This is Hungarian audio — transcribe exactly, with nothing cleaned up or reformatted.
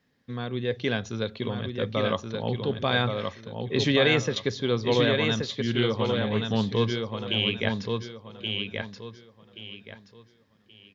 Már ugye kilencezer kilométert beleraktam autópályán, és ugye a részecskeszűr az valójában nem szűrő, hanem, ahogy mondod, éget, éget, éget.